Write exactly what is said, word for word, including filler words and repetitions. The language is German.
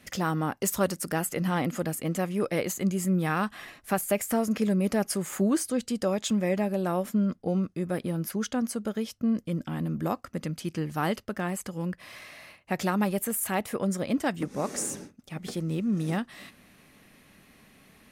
Klamer ist heute zu Gast in H R-Info das Interview. Er ist in diesem Jahr fast sechstausend Kilometer zu Fuß durch die deutschen Wälder gelaufen, um über ihren Zustand zu berichten, in einem Blog mit dem Titel Waldbegeisterung. Herr Klamer, jetzt ist Zeit für unsere Interviewbox. Die habe ich hier neben mir.